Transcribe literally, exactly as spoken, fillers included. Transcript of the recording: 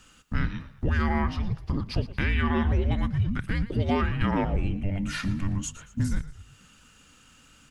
Bu yararcılık da çok en yararlı olama değil de en kolay yararlı olduğunu düşündüğümüz, bizi